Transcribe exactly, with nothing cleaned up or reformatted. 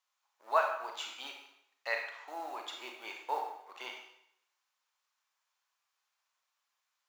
What would you eat and who would you eat with? Oh, okay.